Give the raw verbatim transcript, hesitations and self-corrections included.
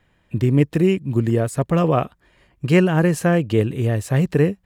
Dimitri ᱜᱩᱞᱤᱭᱟ ᱥᱟᱯᱲᱟᱣᱟᱜ ᱜᱮᱞᱟᱨᱮᱥᱟᱭ ᱜᱮᱞ ᱮᱭᱟᱭ ᱥᱟᱹᱦᱤᱛ ᱨᱮ